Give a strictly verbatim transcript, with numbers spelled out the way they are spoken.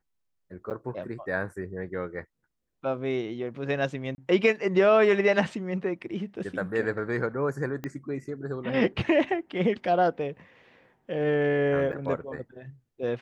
El Corpus Ya, Christi, ah, sí, yo me equivoqué. papi, yo le puse nacimiento. Y que yo, yo le di a nacimiento de Cristo, Yo sin también, que, después me dijo, no, ese es el veinticinco de diciembre según la gente. que, que es el karate. Ah, un Eh, un deporte. deporte.